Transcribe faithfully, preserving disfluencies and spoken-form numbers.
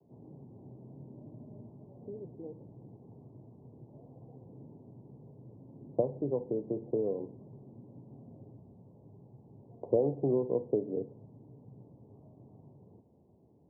Kraftig auf Hilfe hören. Grenzenlos erträglich.